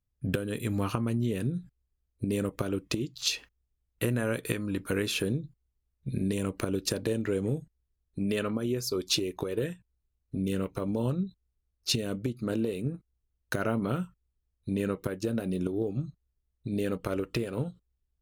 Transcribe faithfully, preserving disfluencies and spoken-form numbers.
donyo i mwaka manyien, nino palo tic, N R M Liberation, nino palo caden remo, nino ma Yesu ocer kwede, nino pa mon, ceng abic maleng, karama, nino pa janani luwum, nino pa lutino,